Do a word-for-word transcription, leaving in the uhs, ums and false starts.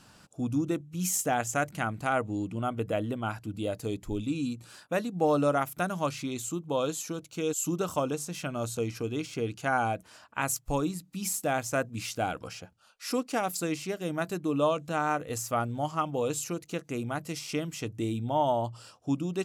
حدود بیست درصد کمتر بود، اونم به دلیل محدودیت‌های تولید، ولی بالا رفتن حاشیه سود باعث شد که سود خالص شناسایی شده شرکت از پاییز بیست درصد بیشتر باشه. شوک افزایشی قیمت دلار در اسفند ماه هم باعث شد که قیمت شمش دی ماه حدود